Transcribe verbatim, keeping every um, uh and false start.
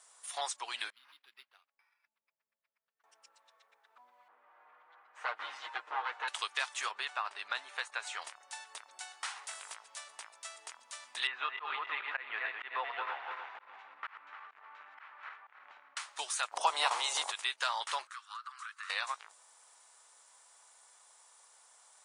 France pour une visite d'État. Sa visite pourrait être perturbée par des manifestations. Les autorités craignent des débordements. Pour sa première visite d'État en tant que roi d'Angleterre,